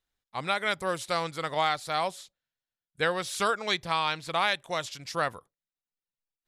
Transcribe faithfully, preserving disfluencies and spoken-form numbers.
I'm not going to throw stones in a glass house. There was certainly times that I had questioned Trevor.